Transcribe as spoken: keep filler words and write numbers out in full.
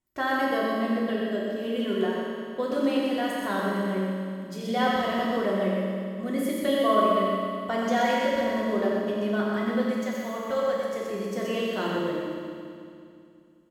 സംസ്ഥാന ഗവണ്മെന്റുകൾക്ക് കീഴിലുള്ള പൊതുമേഖലാ സ്ഥാപനങ്ങൾ, ജില്ലാ ഭരണകൂടങ്ങൾ, മുനിസിപ്പൽ ബോഡികൾ, പഞ്ചായത്ത് ഭരണകൂടം എന്നിവ അനുവദിച്ച ഫോട്ടോ പതിച്ച തിരിച്ചറിയൽ കാർഡുകൾ.